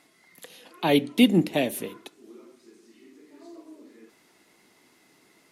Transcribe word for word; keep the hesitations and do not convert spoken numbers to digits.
I didn't have it.